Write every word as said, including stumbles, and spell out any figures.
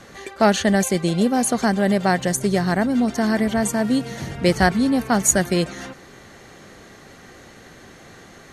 کارشناس دینی و سخنران برجسته حرم مطهر رضوی به تبیین فلسفه